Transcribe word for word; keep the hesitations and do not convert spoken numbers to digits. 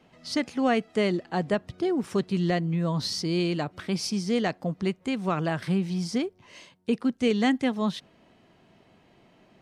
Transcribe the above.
Cette loi est-elle adaptée ou faut-il la nuancer, la préciser, la compléter, voire la réviser? Écoutez l'intervention